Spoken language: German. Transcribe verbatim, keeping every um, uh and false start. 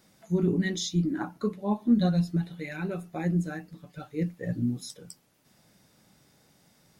wurde unentschieden abgebrochen, da das Material auf beiden Seiten repariert werden musste.